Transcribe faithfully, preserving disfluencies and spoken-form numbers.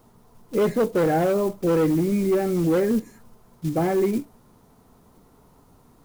Es operado por el Indian Wells Valley